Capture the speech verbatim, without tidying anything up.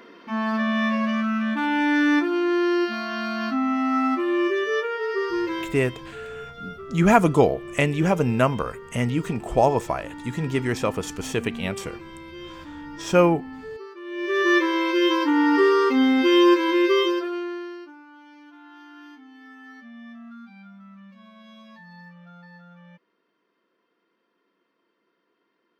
That you have a goal and you have a number and you can qualify it. You can give yourself a specific answer. So